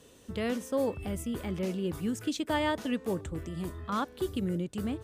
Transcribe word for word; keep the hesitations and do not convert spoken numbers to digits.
डेढ़ सौ ऐसी एल्डरली अब्यूज की शिकायत रिपोर्ट होती हैं। आपकी कम्युनिटी में